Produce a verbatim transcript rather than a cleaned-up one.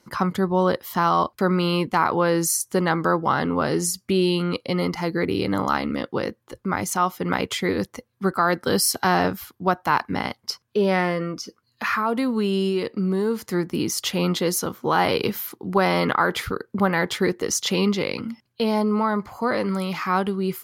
comfortable it felt. For me, that was the number one, was being in integrity and alignment with myself and my truth, regardless of what that meant. And how do we move through these changes of life when our tr- when our truth is changing? And more importantly, how do we